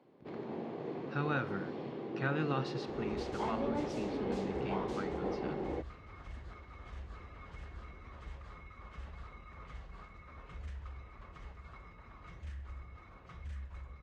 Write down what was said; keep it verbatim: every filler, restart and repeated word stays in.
However, Kelly lost his place the following season and became quite unsettled.